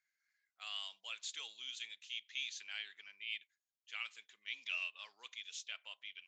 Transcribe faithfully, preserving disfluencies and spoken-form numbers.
um, but it's still losing a key piece, and now you're going to need Jonathan Kuminga, a rookie, to step up even